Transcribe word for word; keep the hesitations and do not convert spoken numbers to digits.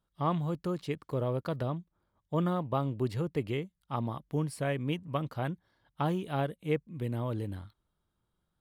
ᱟᱢ ᱦᱚᱭᱛᱚ ᱪᱮᱫ ᱠᱚᱨᱟᱣ ᱟᱠᱟᱫᱟᱢ ᱚᱱᱟ ᱵᱟᱝ ᱵᱩᱡᱷᱟᱹᱣ ᱛᱮᱜᱮ ᱟᱢᱟᱜ ᱯᱩᱱᱥᱟᱭ ᱢᱤᱛ ᱵᱟᱝᱠᱷᱟᱱ ᱟᱭ ᱟᱨ ᱮᱯᱷ ᱵᱮᱱᱟᱣ ᱞᱮᱱᱟ ᱾